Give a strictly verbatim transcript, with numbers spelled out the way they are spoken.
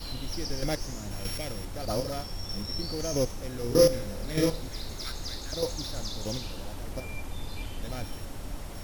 veintisiete de máxima en Alfaro y Calahorra, veinticinco grados en Logroño y Moneo, y Santo Domingo de la Calzada. Además,